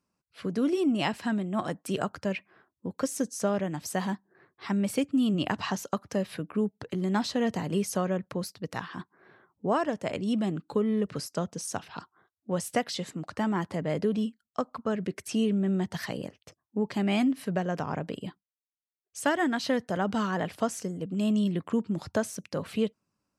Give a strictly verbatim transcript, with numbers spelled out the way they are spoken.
فضولي إني أفهم النقط دي أكتر، وقصة سارة نفسها حمستني إني أبحث أكتر في جروب اللي نشرت عليه سارة البوست بتاعها، وأقرأ تقريبا كل بوستات الصفحة، واستكشف مجتمع تبادلي أكبر بكتير مما تخيلت، وكمان في بلد عربية. سارة نشرت طلبها على الفصل اللبناني لجروب مختص بتوفير